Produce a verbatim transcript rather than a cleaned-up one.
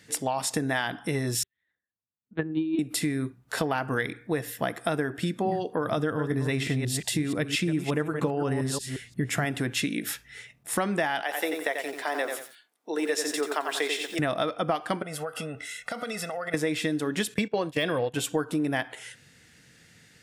It's lost in that is the need to collaborate with like other people or other organizations to achieve whatever goal it is you're trying to achieve. From that, I think that can kind of lead us into a conversation, you know, about companies working, companies and organizations, or just people in general, just working in that